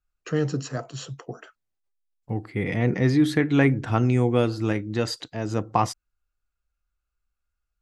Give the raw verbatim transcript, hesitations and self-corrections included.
transits have to support. Okay, and as you said, like Dhan Yoga is like just as a pass